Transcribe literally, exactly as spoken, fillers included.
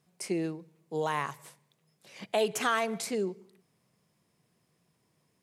to laugh, a time to